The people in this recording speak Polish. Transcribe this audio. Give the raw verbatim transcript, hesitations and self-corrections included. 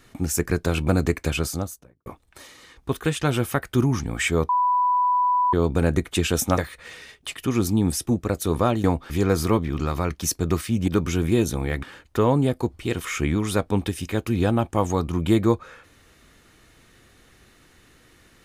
sekretarz Benedykta szesnastego. Podkreśla, że fakty różnią się od o Benedykcie szesnastym. Ci, którzy z nim współpracowali, on wiele zrobił dla walki z pedofilią, dobrze wiedzą, jak to on jako pierwszy już za pontyfikatu Jana Pawła drugiego